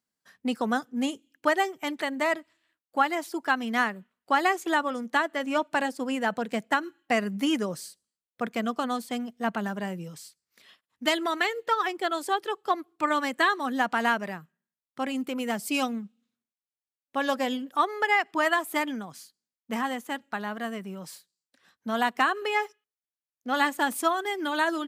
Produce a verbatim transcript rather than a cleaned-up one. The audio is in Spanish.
ni, como, ni pueden entender cuál es su caminar, cuál es la voluntad de Dios para su vida, porque están perdidos, porque no conocen la palabra de Dios. Del momento en que nosotros comprometamos la palabra por intimidación, por lo que el hombre pueda hacernos, deja de ser palabra de Dios. No la cambies, no la sazones, no la adulteres.